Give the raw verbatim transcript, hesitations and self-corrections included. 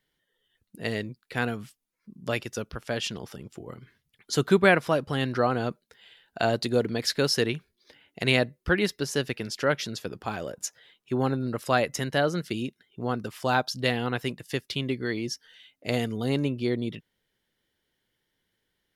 and kind of like it's a professional thing for him. So Cooper had a flight plan drawn up uh, to go to Mexico City, and he had pretty specific instructions for the pilots. He wanted them to fly at ten thousand feet. He wanted the flaps down, I think, to fifteen degrees, and landing gear needed